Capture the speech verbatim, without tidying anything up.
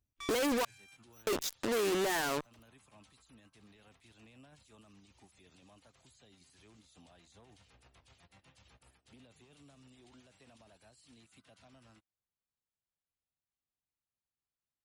Anareo rampitsi mianty amin'ny era-pirenena iona amin'ny gouvernemanta kosa izy ireo ny zoma izao. Mila verina amin'ny olona tena malagasy ny fitantanana